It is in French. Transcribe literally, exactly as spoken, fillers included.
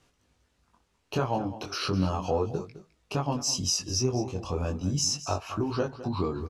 quarante chemin Rode, quarante-six, zéro quatre-vingt-dix à Flaujac-Poujols